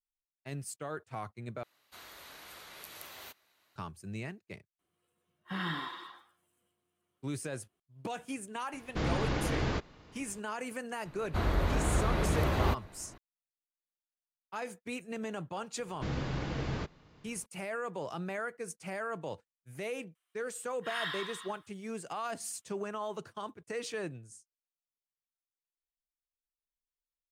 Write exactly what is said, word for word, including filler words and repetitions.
and start talking about comps in the end game. Blue says, but he's not even going to. He's not even that good. He sucks at comps. I've beaten him in a bunch of them. He's terrible. America's terrible. They, they're so bad, they just want to use us to win all the competitions.